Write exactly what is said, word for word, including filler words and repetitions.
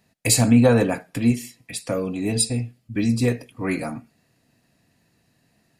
Es amiga de la actriz estadounidense Bridget Regan.